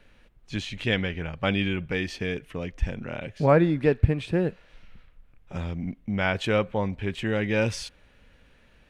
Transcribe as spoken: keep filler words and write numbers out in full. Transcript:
Just you can't make it up. I needed a base hit for like ten racks. Why do you get pinched hit? Um, matchup on pitcher, I guess.